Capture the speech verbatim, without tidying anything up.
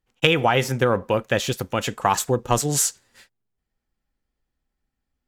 hey, why isn't there a book that's just a bunch of crossword puzzles?